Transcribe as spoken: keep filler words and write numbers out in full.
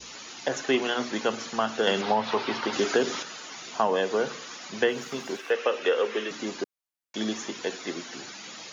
As criminals become smarter and more sophisticated, however, banks need to step up their ability to illicit activity.